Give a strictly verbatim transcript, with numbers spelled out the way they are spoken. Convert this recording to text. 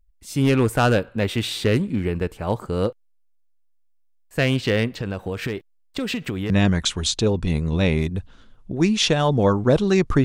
新耶路撒冷乃是神与人的调和。三一神成了活水，就是主耶稣。Dynamics were still being laid, we shall more readily appreciate